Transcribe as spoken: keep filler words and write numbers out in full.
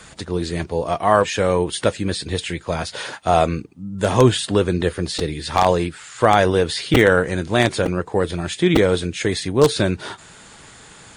example, uh, our show, Stuff You Missed in History Class, um, the hosts live in different cities. Holly Fry lives here in Atlanta and records in our studios, and Tracy Wilson